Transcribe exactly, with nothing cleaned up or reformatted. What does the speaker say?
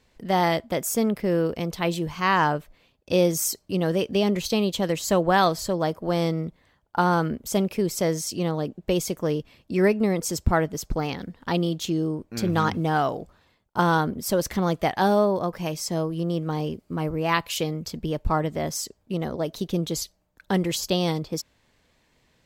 that that Senku and Taiju have is, you know, they, they understand each other so well. So like when um, Senku says, you know, like basically your ignorance is part of this plan. I need you to mm-hmm. not know. Um, so it's kind of like that. Oh, okay. So you need my, my reaction to be a part of this, you know, like he can just understand his,